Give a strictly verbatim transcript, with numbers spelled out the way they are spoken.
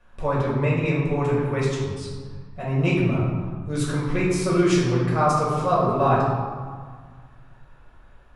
point of many important questions, an enigma whose complete solution would cast a flood of light